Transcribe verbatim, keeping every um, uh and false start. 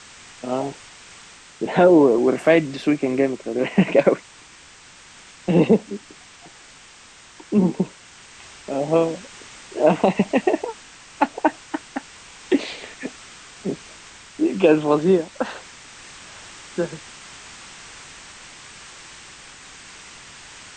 اه لا و- ورفاعي الدسوقي كان جامد، خلي بالك قوي. اه كان فظيع.